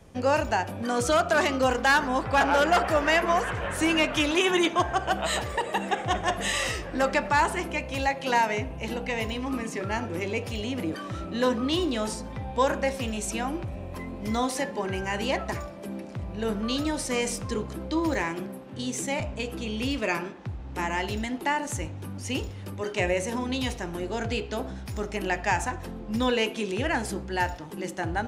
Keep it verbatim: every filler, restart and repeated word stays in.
Engorda, nosotros engordamos cuando lo comemos sin equilibrio. Lo que pasa es que aquí la clave es lo que venimos mencionando, es el equilibrio. Los niños, por definición, no se ponen a dieta. Los niños se estructuran y se equilibran para alimentarse, ¿sí? Porque a veces un niño está muy gordito porque en la casa no le equilibran su plato, le están dando